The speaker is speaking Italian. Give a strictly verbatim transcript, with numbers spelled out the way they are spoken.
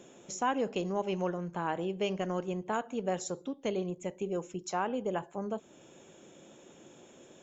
È necessario che i nuovi volontari vengano orientati verso tutte le iniziative ufficiali della Fondazione.